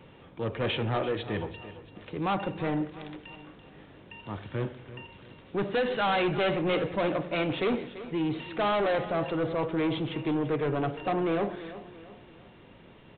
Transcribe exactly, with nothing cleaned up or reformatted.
Blood pressure and heart rate stable. Okay, mark a pen. Mark a pen. With this, I designate the point of entry. The scar left after this operation should be no bigger than a thumbnail.